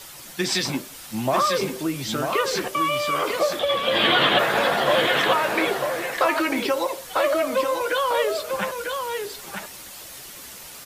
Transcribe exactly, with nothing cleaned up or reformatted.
This isn't my this isn't flea circus. Flea circus. It's not me. I couldn't kill him. I couldn't kill him.